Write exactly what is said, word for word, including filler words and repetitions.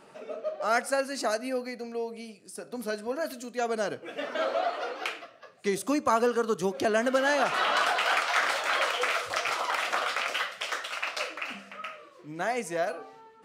आठ साल से शादी हो गई तुम लोगों की, तुम सच बोल रहे हो? ऐसे चूतिया बना रहे कि इसको ही पागल कर दो, जोक क्या लंड बनाएगा? नाइस यार।